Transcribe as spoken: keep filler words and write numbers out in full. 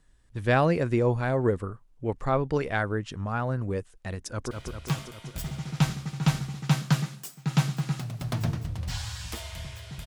The valley of the Ohio River will probably average a mile in width at its upper, upper, upper, upper, upper.